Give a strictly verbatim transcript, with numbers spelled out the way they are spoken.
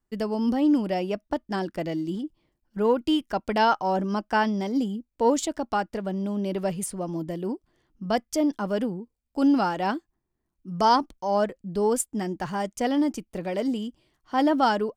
ಸಾವಿರದ ಒಂಬೈನೂರ ಎಪ್ಪತ್ತ್ನಾಲ್ಕರಲ್ಲಿ ರೋಟೀ ಕಪ್ಡಾ ಔರ್ ಮಕಾನ್‌ನಲ್ಲಿ ಪೋಷಕ ಪಾತ್ರವನ್ನು ನಿರ್ವಹಿಸುವ ಮೊದಲು, ಬಚ್ಚನ್ ಅವರು ಕುನ್ವಾರಾ, ಬಾಪ್ ಔರ್ ದೋಸ್ತ್ ನಂತಹ ಚಲನಚಿತ್ರಗಳಲ್ಲಿ ಹಲವಾರು